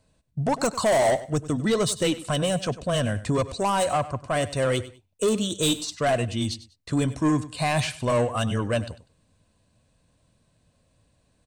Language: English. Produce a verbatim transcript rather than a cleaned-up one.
Book a call with the Real Estate Financial Planner to apply our proprietary eighty-eight strategies to improve cash flow on your rental.